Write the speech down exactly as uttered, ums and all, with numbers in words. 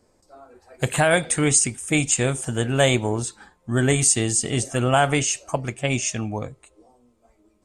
A characteristic feature for the label's releases is the lavish publication work.